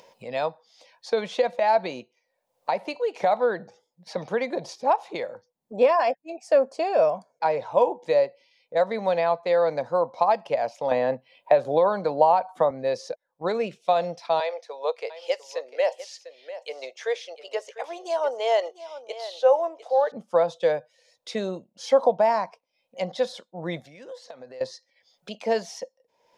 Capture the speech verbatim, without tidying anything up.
you know? So Chef Abby, I think we covered some pretty good stuff here. Yeah, I think so too. I hope that everyone out there on the Her Podcast land has learned a lot from this really fun time to look at hits and myths in nutrition, because every now and then it's so important for us to to circle back and just review some of this, because